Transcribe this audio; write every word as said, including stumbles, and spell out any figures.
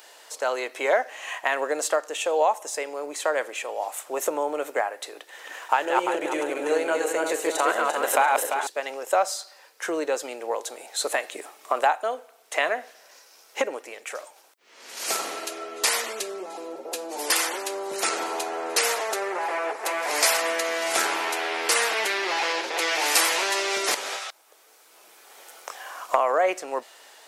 It's Elliot Pierre, and we're going to start the show off the same way we start every show off, with a moment of gratitude. I know you could be doing a million other things with your time, and the fact that you're spending with us truly does mean the world to me, so thank you. On that note, Tanner, hit him with the intro. All right, and we're